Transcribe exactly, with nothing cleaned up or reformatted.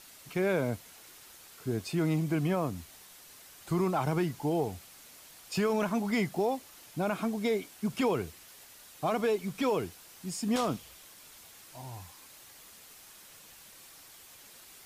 이렇게 그 지영이 힘들면 둘은 아랍에 있고 지영은 한국에 있고 나는 한국에 육 개월 아랍에 육 개월 있으면 어.